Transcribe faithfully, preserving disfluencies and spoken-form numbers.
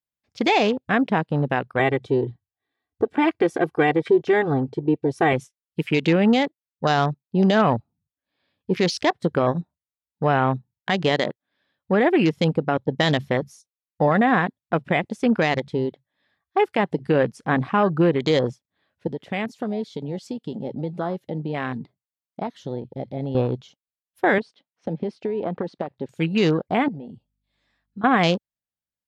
Today, I'm talking about gratitude. The practice of gratitude journaling, to be precise. If you're doing it, well, you know. If you're skeptical, well, I get it. Whatever you think about the benefits, or not, of practicing gratitude, I've got the goods on how good it is for the transformation you're seeking at midlife and beyond. Actually, at any age. First, some history and perspective for you and me. My